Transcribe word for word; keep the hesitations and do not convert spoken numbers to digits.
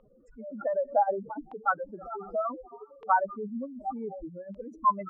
que se interessarem em participar dessa discussão, para que os municípios, né, principalmente